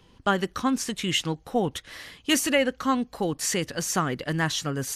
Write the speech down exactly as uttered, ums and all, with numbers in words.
by the Constitutional Court. Yesterday, the Con Court set aside a nationalist